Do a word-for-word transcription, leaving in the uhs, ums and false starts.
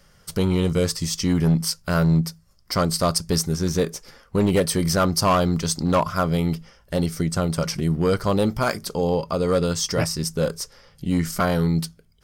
being a university student and trying to start a business? Is it when you get to exam time just not having any free time to actually work on impact, or are there other stresses that you found